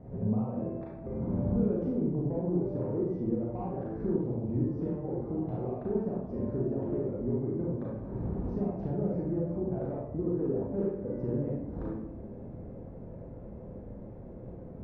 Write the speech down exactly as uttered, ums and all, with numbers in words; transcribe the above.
妈呀！为了进一步帮助小微企业的发展，税总局先后出台了多项减税降费的优惠政策，像前段时间出台的六税两费的减免。